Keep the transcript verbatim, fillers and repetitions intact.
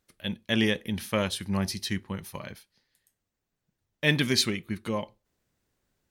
and Elliott in first with ninety-two point five. End of this week, we've got